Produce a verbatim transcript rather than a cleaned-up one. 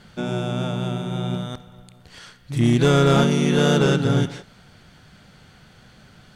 Di da da da da da.